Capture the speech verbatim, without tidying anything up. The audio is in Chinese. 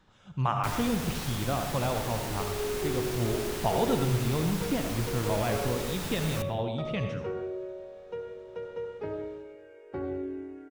马是用劈的，后来我告诉他，这个薄薄的东西要用片，于是老外说一片面包一片纸。